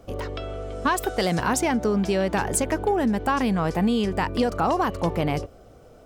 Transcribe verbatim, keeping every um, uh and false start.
Haastattelemme asiantuntijoita sekä kuulemme tarinoita niiltä, jotka ovat kokeneet